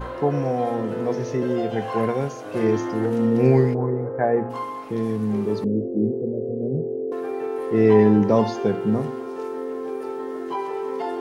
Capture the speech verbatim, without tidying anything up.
como, no sé si recuerdas, que estuvo muy, muy en hype en dos mil quince más o menos, el dubstep, ¿no?